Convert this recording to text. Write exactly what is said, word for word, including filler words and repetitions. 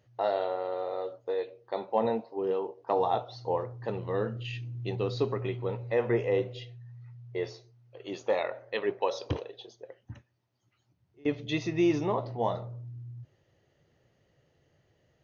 uh, the component will collapse or converge into a superclick when every edge is is there, every possible edge is there. If G C D is not one,